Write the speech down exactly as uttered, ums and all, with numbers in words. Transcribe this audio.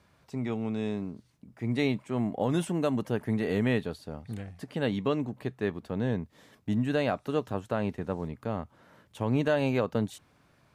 같은 경우는 굉장히 좀 어느 순간부터 굉장히 애매해졌어요. 네. 특히나 이번 국회 때부터는 민주당이 압도적 다수당이 되다 보니까 정의당에게 어떤